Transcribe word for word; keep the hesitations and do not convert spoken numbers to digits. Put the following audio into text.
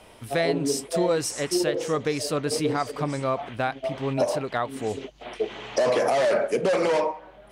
events, tours, et cetera, Bass Odyssey have coming up that people need to look out for? Okay, all right. You don't know.